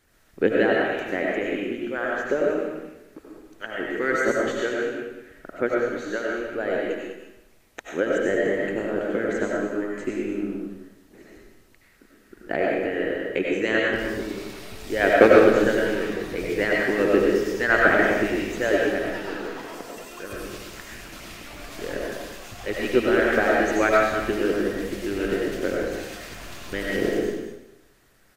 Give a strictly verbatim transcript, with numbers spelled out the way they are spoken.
without connecting any ground stuff. Alright, first I'm gonna show you, first I'm gonna show you, like, what's that thing called? First I'm going to, like, the example. Yeah, first I'm gonna show you an example of this, then I'm gonna actually tell you how to do it. So, yeah. If you can learn by just watching me do it, you can do it first. Man,